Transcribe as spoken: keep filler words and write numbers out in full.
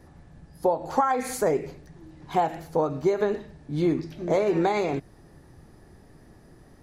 for Christ's sake, hath forgiven you. Amen.